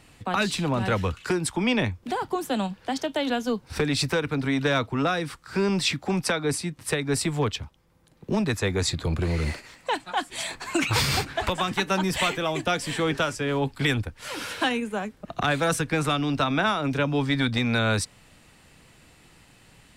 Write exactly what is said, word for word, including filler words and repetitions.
Altcineva live. întreabă, cânti cu mine? Da, cum să nu? Te aștept aici la Zoo. Felicitări pentru ideea cu live. Când și cum ți-a găsit, ți-ai găsit vocea? Unde ți-ai găsit-o, în primul rând? Pe bancheta din spate la un taxi și o uitase o clientă. Exact. Ai vrea să cânti la nunta mea? Întreabă Ovidiu din...